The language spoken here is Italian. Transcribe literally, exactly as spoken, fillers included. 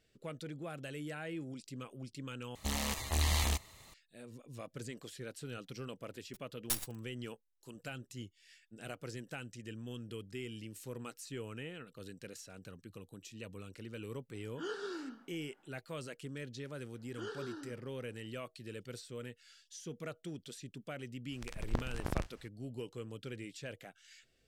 quanto riguarda l'A I, ultima, ultima no. Eh, va presa in considerazione. L'altro giorno ho partecipato ad un convegno con tanti rappresentanti del mondo dell'informazione, una cosa interessante, era un piccolo conciliabolo anche a livello europeo, e la cosa che emergeva, devo dire, un po' di terrore negli occhi delle persone, soprattutto se tu parli di Bing, rimane il fatto che Google come motore di ricerca